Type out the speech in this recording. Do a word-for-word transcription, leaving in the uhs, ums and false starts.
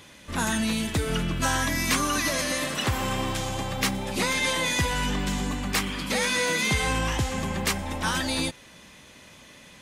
I need a girl like you, yeah, yeah, yeah, yeah, yeah, yeah, yeah. I need